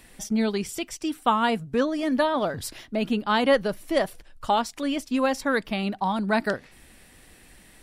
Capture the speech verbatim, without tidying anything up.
nearly sixty-five billion dollars, making Ida the fifth costliest U S hurricane on record.